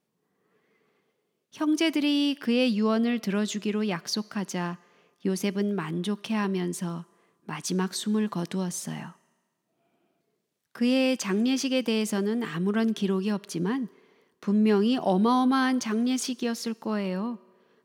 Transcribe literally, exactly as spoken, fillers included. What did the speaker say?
형제들이 그의 유언을 들어주기로 약속하자 요셉은 만족해하면서 마지막 숨을 거두었어요. 그의 장례식에 대해서는 아무런 기록이 없지만 분명히 어마어마한 장례식이었을 거예요.